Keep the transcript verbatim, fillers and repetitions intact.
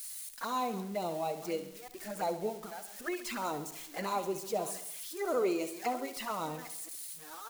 I know I did, because I woke up three times and I was just furious every time.